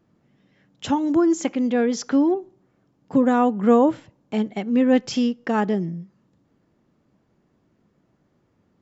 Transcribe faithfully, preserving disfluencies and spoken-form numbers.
Chong Boon Secondary School Kurau Grove and Admiralty Garden